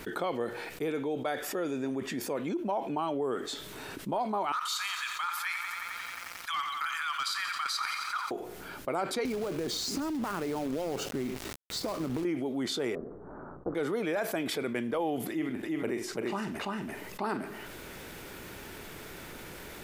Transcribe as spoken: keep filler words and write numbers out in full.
recover, it'll go back further than what you thought. You mark my words. Mark my words. I'm saying it by faith. No, I'm, I'm saying it by sight. No. But I tell you what, there's somebody on Wall Street starting to believe what we're saying. Because really, that thing should have been dove even, even but it's, but it's climate, climate, climate.